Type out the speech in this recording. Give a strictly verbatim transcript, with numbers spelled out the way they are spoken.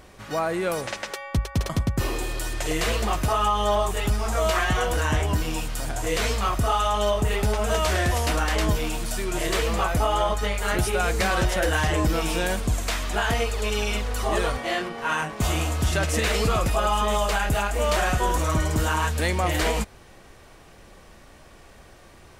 Why, yo? Uh. It ain't my fault they wanna rhyme like me. It ain't my fault they wanna dress like me. It ain't my fault they not getting money like me. Like me, call them M I G. It ain't my fault I got these rappers on lock. It ain't my fault.